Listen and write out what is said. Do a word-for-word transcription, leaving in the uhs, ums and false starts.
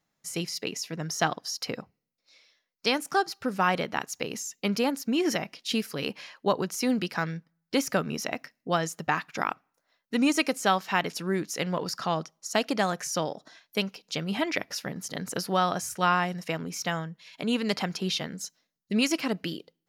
safe space for themselves too. Dance clubs provided that space, and dance music, chiefly, what would soon become disco music, was the backdrop. The music itself had its roots in what was called psychedelic soul. Think Jimi Hendrix, for instance, as well as Sly and the Family Stone, and even the Temptations. The music had a beat,